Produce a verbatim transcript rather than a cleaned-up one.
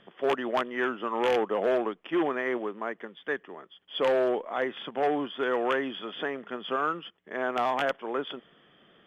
forty-one years in a row to hold a Q and A with my constituents. So I suppose they'll raise the same concerns, and I'll have to listen